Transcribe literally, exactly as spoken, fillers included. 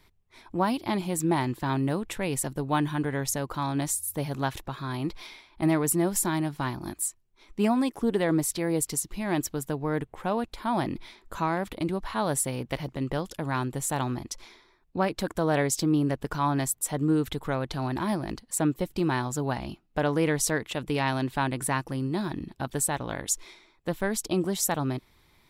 White and his men found no trace of the one hundred or so colonists they had left behind, and there was no sign of violence. The only clue to their mysterious disappearance was the word Croatoan carved into a palisade that had been built around the settlement. White took the letters to mean that the colonists had moved to Croatoan Island, some fifty miles away, but a later search of the island found exactly none of the settlers. The first English settlement